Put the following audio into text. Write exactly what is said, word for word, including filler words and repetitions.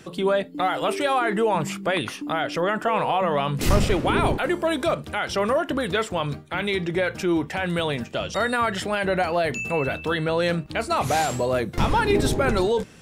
Milky Way. All right, let's see how I do on space. All right, so we're gonna try on auto run. Let's see. Wow, I do pretty good. All right, so in order to beat this one, I need to get to ten million studs. Right now, I just landed at like, what was that, three million? That's not bad, but like, I might need to spend a little